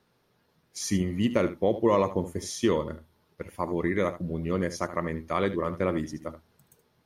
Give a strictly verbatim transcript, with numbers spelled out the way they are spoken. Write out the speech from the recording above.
Si invita il popolo alla confessione, per favorire la comunione sacramentale durante la visita.